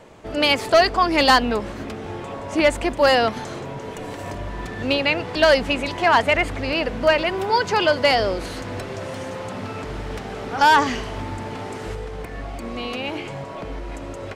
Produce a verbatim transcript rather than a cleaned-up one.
Me estoy congelando, si es que puedo. Miren lo difícil que va a ser escribir, duelen mucho los dedos. Ah.